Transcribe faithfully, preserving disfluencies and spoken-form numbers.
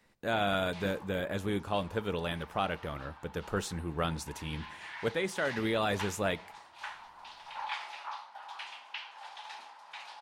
uh, the the as we would call in Pivotal Land, the product owner, but the person who runs the team, what they started to realize is like